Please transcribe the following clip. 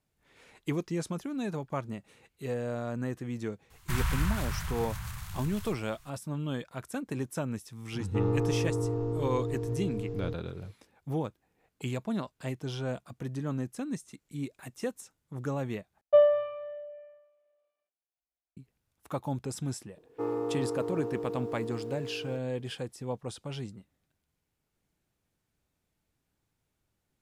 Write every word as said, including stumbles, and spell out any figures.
И вот я смотрю на этого парня, э, на это видео, и я понимаю, что а у него тоже основной акцент или ценность в жизни mm-hmm. — это счастье, э, это деньги. Да-да-да. Вот. И я понял, а это же определенные ценности, и отец в голове в каком-то смысле, через который ты потом пойдешь дальше решать все вопросы по жизни.